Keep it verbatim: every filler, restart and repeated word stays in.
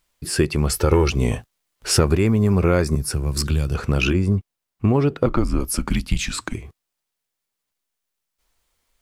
с этим осторожнее. Со временем разница во взглядах на жизнь может оказаться критической.